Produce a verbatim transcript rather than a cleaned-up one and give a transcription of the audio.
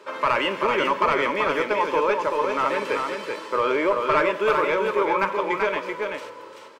Para bien tuyo, no para bien mío. Yo tengo todo hecho, afortunadamente. Pero lo digo para bien tuyo porque es un tío con unas condiciones